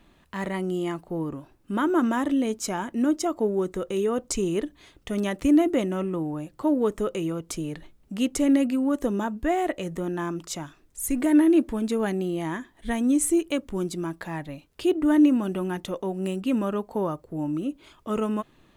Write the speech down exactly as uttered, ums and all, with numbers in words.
Ara ng'iya koro. Mama mar lecha nochako wuotho e yo tir, to nyathine be noluwe kowuotho e yo tir. Gite ne giwuotho maber e dho nam cha. Sigana ni puonjowa niya, ranyisi e puonj makare. Kidwa ni mondo ng'ato ong'e gimoro koa kuomi, oromo